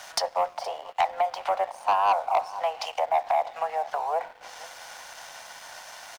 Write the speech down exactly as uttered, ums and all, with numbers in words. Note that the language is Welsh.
dy bod ti yn mynd i fod yn sâl os wneud ti ddim yfed mwy o ddŵr.